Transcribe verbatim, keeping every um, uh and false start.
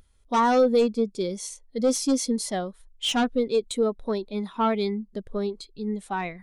While they did this, Odysseus himself sharpened it to a point and hardened the point in the fire.